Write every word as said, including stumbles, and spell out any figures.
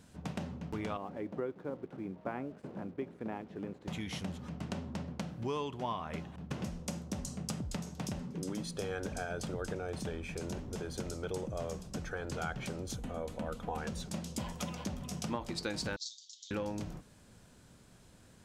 We are a broker between banks and big financial institutions worldwide. We stand as an organization that is in the middle of the transactions of our clients. Markets don't stand long.